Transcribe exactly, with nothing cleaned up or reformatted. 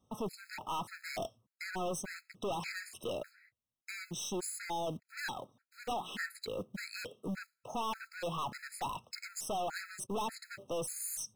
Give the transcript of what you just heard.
off of it. I was like, do I have to? And she said, no, you don't have to. It will probably have an effect. So I was left with this